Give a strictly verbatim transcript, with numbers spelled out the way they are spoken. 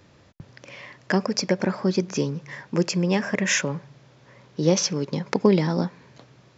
Как у тебя проходит день? Будь у меня хорошо. Я сегодня погуляла.